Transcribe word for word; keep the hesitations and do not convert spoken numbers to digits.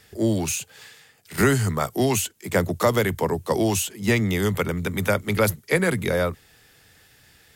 uusi ryhmä, uusi ikään kuin kaveriporukka, uusi jengi ympärille, mitä, mitä, minkälaista energiaa ja